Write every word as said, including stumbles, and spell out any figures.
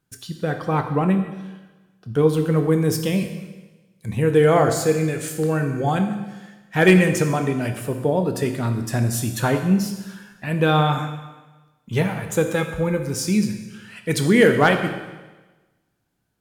Let's keep that clock running. The Bills are going to win this game. And here they are, sitting at four and one, heading into Monday Night Football to take on the Tennessee Titans. And, uh, yeah, it's at that point of the season. It's weird, right?